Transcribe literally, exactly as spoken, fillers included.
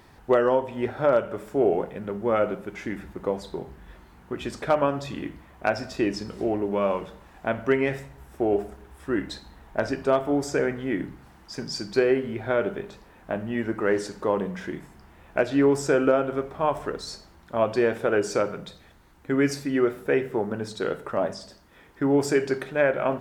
whereof ye heard before in the word of the truth of the gospel, which is come unto you, as it is in all the world, and bringeth forth fruit, as it doth also in you, since the day ye heard of it, and knew the grace of God in truth, as ye also learned of Epaphras, our dear fellow servant, who is for you a faithful minister of Christ, who also declared unto